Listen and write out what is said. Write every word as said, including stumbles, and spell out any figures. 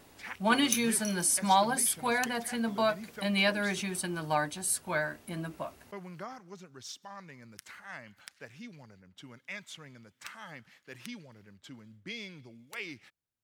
One is using the smallest square that's in the book, and the other is using the largest square in the book. But when God wasn't responding in the time that he wanted him to, and answering in the time that he wanted him to, and being the way